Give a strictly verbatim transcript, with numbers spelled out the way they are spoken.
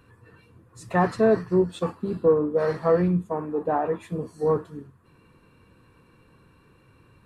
Scattered groups of people were hurrying from the direction of Worton.